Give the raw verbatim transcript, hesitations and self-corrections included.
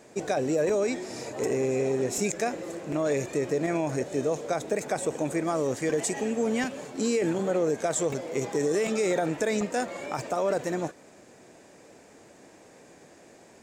El día de hoy eh, de Zika no, este, tenemos este, dos, tres casos confirmados de fiebre chikungunya y el número de casos este, de dengue eran treinta, hasta ahora tenemos